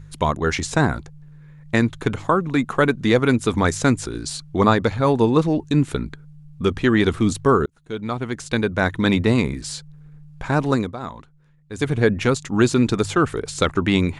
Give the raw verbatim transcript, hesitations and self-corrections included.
spot where she sat, and could hardly credit the evidence of my senses when I beheld a little infant, the period of whose birth could not have extended back many days, paddling about as if it had just risen to the surface after being